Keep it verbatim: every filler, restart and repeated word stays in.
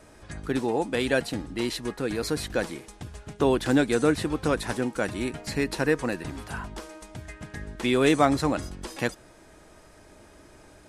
그리고 매일 아침 네 시부터 여섯 시까지 또 저녁 여덟 시부터 자정까지 세 차례 보내드립니다. 비오에이 방송은 객...